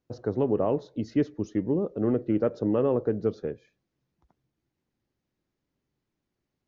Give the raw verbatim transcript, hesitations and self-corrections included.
tasques laborals i, si és possible, en una activitat semblant a la que exerceix.